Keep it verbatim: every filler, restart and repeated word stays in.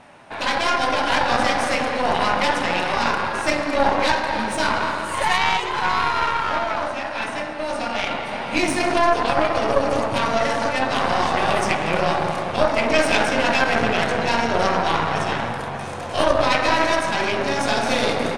大家講咗第一個聲勝過啊，一齊講啊，勝過一二三，勝過。好，請埋勝哥上嚟。咦，勝哥同阿 Ronald 都會同拍過一生一白喎，有愛情嘅喎。好，影張相先啦，交俾佢哋中間呢度啦，好嘛？一齊。好，大家一齊影張相先。